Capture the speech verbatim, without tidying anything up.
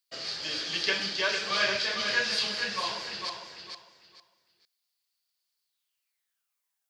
Les, les kamikazes, ouais, les kamikazes, ils sont faits par...